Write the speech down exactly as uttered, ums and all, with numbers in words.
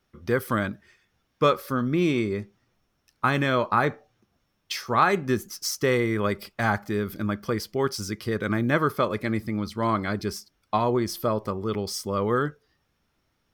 different. But for me, I know I tried to stay like active and like play sports as a kid, and I never felt like anything was wrong. I just always felt a little slower.